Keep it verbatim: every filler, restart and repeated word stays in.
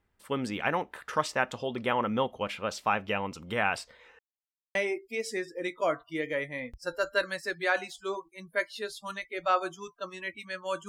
flimsy. I don't trust that to hold a gallon of milk, much less five gallons of gas. Cases record किए गए हैं। सतहत्तर में से बयालीस लोग इन्फेक्शियस होने के बावजूद कम्युनिटी में मौजूद